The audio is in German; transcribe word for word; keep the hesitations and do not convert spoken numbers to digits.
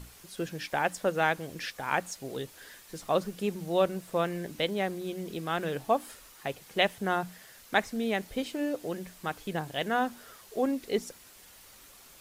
zwischen Staatsversagen und Staatswohl. Es ist rausgegeben worden von Benjamin Emanuel Hoff, Heike Kleffner, Maximilian Pichel und Martina Renner und ist